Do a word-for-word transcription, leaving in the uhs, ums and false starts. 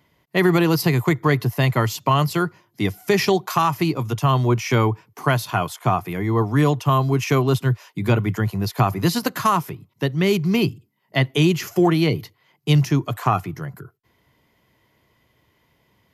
Hey, everybody, let's take a quick break to thank our sponsor, the official coffee of the Tom Woods Show, Press House Coffee. Are you a real Tom Woods Show listener? You got to be drinking this coffee. This is the coffee that made me, at age forty-eight, into a coffee drinker.